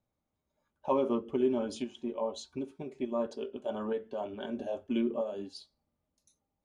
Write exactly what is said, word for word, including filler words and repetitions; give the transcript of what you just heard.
However, Polinos usually are significantly lighter than a red dun and have blue eyes.